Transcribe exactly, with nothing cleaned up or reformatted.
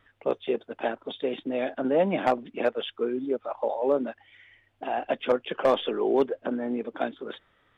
plus you have the petrol station there, and then you have you have a school, you have a hall, and a, uh, a church across the road, and then you have a council